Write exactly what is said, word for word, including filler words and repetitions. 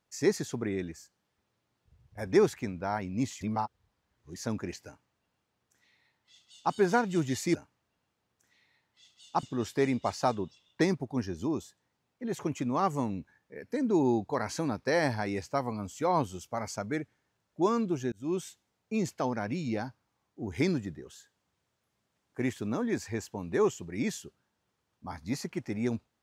descesse sobre eles. É Deus quem dá início à missão cristã. Apesar de os discípulos terem passado tempo com Jesus, eles continuavam eh, tendo o coração na terra e estavam ansiosos para saber quando Jesus instauraria o reino de Deus. Cristo não lhes respondeu sobre isso, mas disse que teriam